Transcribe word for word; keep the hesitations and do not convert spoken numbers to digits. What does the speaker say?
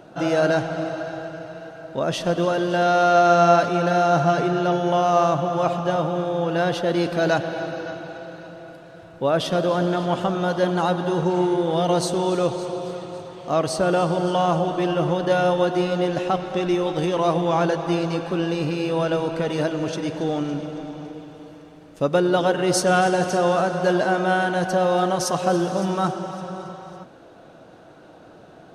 هادي له وأشهد أن لا إله إلا الله وحده لا شريك له وأشهد أن محمدًا عبده ورسوله أرسله الله بالهدى ودين الحق ليظهره على الدين كله ولو كره المشركون، فبلغ الرسالة وأدى الأمانة ونصح الأمة